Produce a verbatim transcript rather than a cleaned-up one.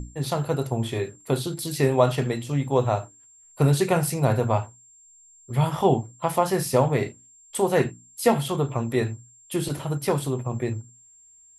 上课的同学，可是之前完全没注意过他，可能是刚新来的吧。然后他发现小美坐在教授的旁边，就是他的教授的旁边。